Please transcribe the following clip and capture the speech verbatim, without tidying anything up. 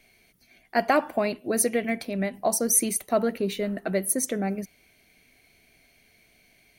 At that point, Wizard Entertainment also ceased publication of its sister magazine.